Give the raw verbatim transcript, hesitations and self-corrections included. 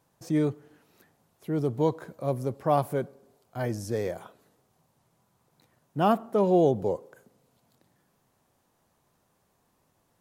with you through the book of the prophet Isaiah. Not the whole book.